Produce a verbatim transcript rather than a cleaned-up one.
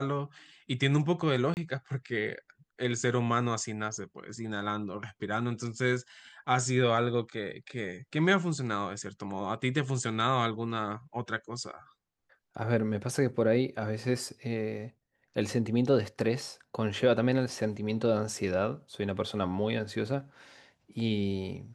y tiene un poco de lógica porque el ser humano así nace, pues inhalando, respirando. Entonces ha sido algo que, que, que me ha funcionado de cierto modo. ¿A ti te ha funcionado alguna otra cosa? A ver, me pasa que por ahí a veces eh, el sentimiento de estrés conlleva también el sentimiento de ansiedad. Soy una persona muy ansiosa y